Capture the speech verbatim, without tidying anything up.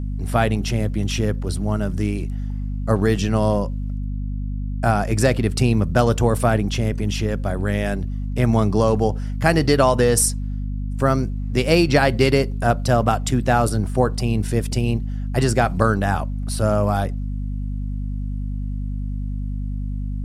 Fighting Championship, was one of the original uh, executive team of Bellator Fighting Championship. I ran M one Global. Kind of did all this from the age I did it up till about two thousand fourteen, fifteen. I just got burned out. So I